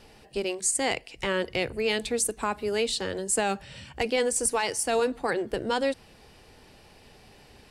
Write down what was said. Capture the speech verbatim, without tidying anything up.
getting sick, and it re-enters the population. And so again, this is why it's so important that mothers